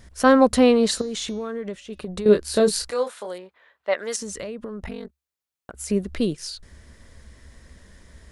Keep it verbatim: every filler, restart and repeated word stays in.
Simultaneously, she wondered if she could do it so skillfully that Missus Abram Panty would not see the piece.